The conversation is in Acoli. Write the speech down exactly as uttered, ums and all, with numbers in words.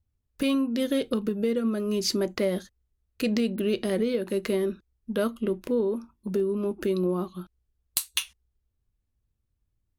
Piny diki obebedo mang'ich matek ki digri aryo keken dok lupu obewumo piny woko.